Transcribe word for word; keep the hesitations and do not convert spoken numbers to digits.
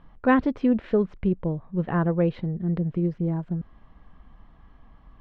Gratitude fills people with adoration and enthusiasm.